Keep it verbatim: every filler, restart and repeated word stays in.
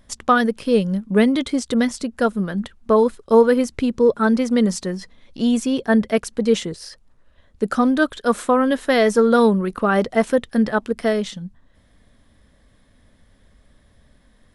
by the king rendered his domestic government, both over his people and his ministers, easy and expeditious. The conduct of foreign affairs alone required effort and application.